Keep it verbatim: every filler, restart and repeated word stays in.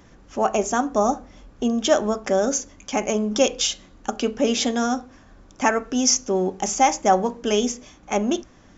For example, injured workers can engage occupational therapists to assess their workplace and make